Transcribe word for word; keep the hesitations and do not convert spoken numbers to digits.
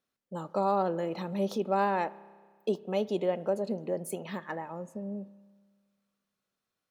แล้วก็เลยทำให้คิดว่า อีกไม่กี่เดือนก็จะถึงเดือนสิงหาแล้ว ซึ่ง